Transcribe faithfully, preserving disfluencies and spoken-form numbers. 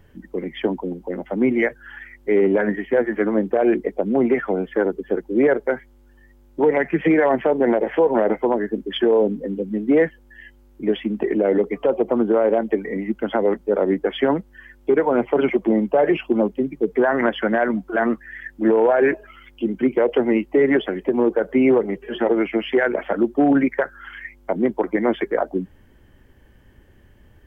de conexión con, con la familia. Eh, las necesidades de salud mental están muy lejos de ser, de ser cubiertas. Bueno, hay que seguir avanzando en la reforma, la reforma que se empezó en, en dos mil diez, los, la, lo que está tratando de llevar adelante el, el Instituto Nacional de Rehabilitación, pero con esfuerzos suplementarios, con un auténtico plan nacional, un plan global que implica a otros ministerios, al sistema educativo, al Ministerio de Desarrollo Social, a salud pública, también, porque no se queda